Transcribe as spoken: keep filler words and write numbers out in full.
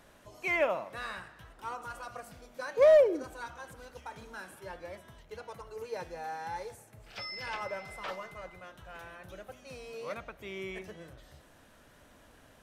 Kill. Nah, kalau masalah persekikan ya, kita serahkan semuanya ke Pak Dimas ya guys. Kita potong dulu ya guys. Ini ala bangsawan kalau lagi makan. Bon appetit. Bon appetit.